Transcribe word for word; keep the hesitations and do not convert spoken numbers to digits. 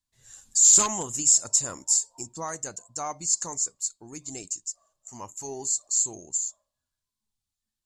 Some of these attempts imply that Darby's concepts originated from a false source.